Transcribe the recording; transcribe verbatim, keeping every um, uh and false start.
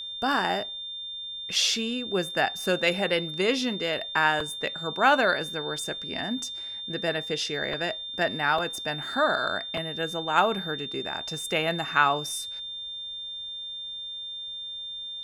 But she was that, so they had envisioned it as that her brother as the recipient, the beneficiary of it, but now it's been her, and it has allowed her to do that, to stay in the house.